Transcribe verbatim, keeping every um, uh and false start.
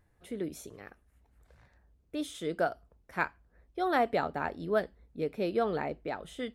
去旅行啊。第十个卡，用来表达疑问，也可以用来表示